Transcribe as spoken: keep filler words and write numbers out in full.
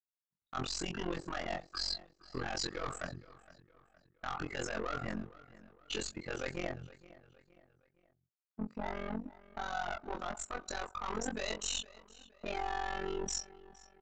I'm sleeping with my ex, who has a girlfriend. Not because I love him, just because I can. Okay, uh, well that's fucked up. Karma's a bitch, and